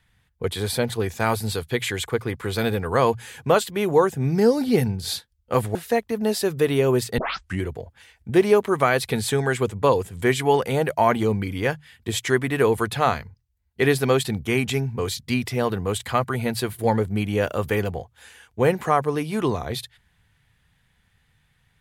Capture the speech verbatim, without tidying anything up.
which is essentially thousands of pictures quickly presented in a row, must be worth millions. Of effectiveness of video is indisputable. Video provides consumers with both visual and audio media distributed over time. It is the most engaging, most detailed, and most comprehensive form of media available. When properly utilized,